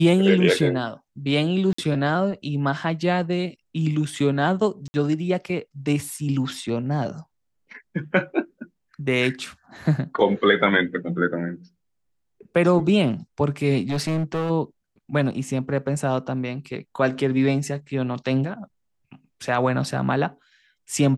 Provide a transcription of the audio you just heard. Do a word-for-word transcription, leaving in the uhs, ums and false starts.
Bien ilusionado, bien ilusionado y más allá de ilusionado, yo diría que desilusionado. De hecho. Completamente, completamente. Pero bien, porque yo siento, bueno, y siempre he pensado también que cualquier vivencia que yo no tenga, sea buena o sea mala, siempre